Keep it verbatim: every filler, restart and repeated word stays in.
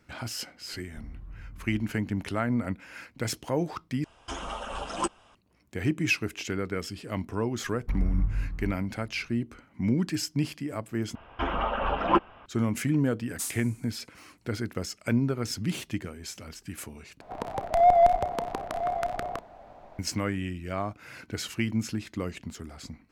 Hass säen. Frieden fängt im Kleinen an. Das braucht die... Der Hippie-Schriftsteller, der sich Ambrose Red Moon genannt hat, schrieb, Mut ist nicht die Abwesenheit, sondern vielmehr die Erkenntnis, dass etwas anderes wichtiger ist als die Furcht. Ins neue Jahr das Friedenslicht leuchten zu lassen.